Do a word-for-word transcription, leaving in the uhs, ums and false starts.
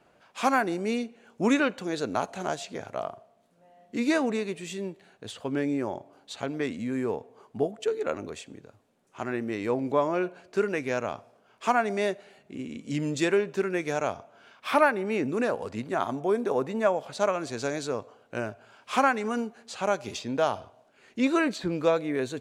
하나님이 우리를 통해서 나타나시게 하라. 이게 우리에게 주신 소명이요, 삶의 이유요, 목적이라는 것입니다. 하나님의 영광을 드러내게 하라. 하나님의 임재를 드러내게 하라. 하나님이 눈에 어딨냐, 안 보이는데 어딨냐고 살아가는 세상에서 하나님은 살아 계신다. 이걸 증거하기 위해서